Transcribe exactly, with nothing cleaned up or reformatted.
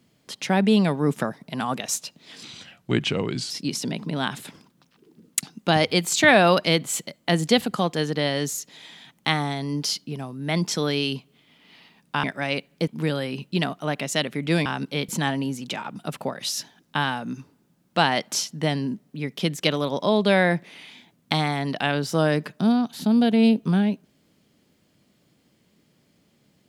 to try being a roofer in August. Which always used to make me laugh. But it's true. It's as difficult as it is. And, you you know, mentally, um, right, it really, you know, like I said, if you're doing, um, it's not an easy job, of course. Um, but then your kids get a little older, and I was like, oh, somebody might